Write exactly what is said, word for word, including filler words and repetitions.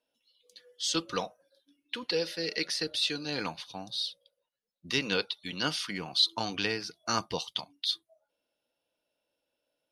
Ce plan, tout à fait exceptionnel en France, dénote une influence anglaise importante.